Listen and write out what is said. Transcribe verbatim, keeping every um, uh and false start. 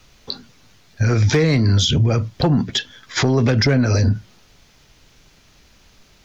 Her veins were pumped full of adrenaline.